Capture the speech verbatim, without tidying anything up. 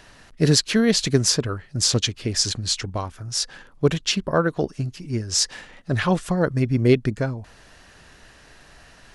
It is curious to consider, in such a case as Mister Boffin's, what a cheap article ink is, and how far it may be made to go.